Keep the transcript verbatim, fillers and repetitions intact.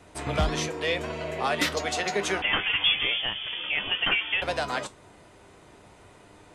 Buradan dışındayım. Ali topu içeri kaçırdı. Açtı.